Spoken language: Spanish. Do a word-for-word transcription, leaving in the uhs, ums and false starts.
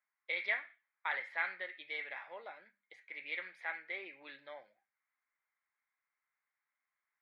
Ella, Alexander y Deborah Holland escribieron Someday We'll Know.